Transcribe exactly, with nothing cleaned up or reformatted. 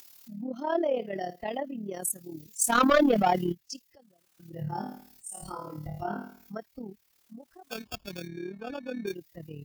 ಗುಹಾಲಯಗಳ ತಳವಿನ್ಯಾಸವು ಸಾಮಾನ್ಯವಾಗಿ ಚಿಕ್ಕ ಗರ್ಭಗೃಹ, ಸಭಾಮಂಟಪ ಮತ್ತು ಮುಖಮಂಟಪವನ್ನು ಒಳಗೊಂಡಿರುತ್ತದೆ.